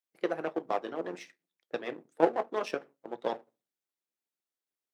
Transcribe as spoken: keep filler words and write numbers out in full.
كده هناخد بعضنا ونمشي، تمام، فهُم اتناشر